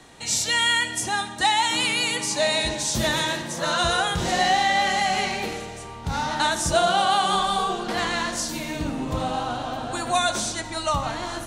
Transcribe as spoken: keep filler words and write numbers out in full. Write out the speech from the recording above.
Ancient of days, ancient of days, our soul as you are. We worship you, Lord.